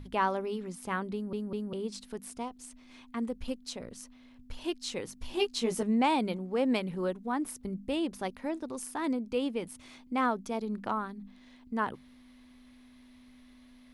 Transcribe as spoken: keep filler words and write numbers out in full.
gallery, resounding wing-waged footsteps, and the pictures, pictures, pictures of men and women who had once been babes like her little son and David's, now dead and gone. Not